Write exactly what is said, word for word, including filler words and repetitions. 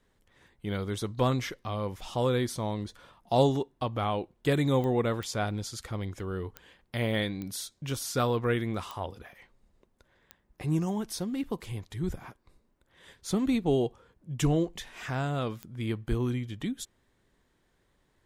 You know, there's a bunch of holiday songs all about getting over whatever sadness is coming through and just celebrating the holiday. And you know what? Some people can't do that. Some people don't have the ability to do so.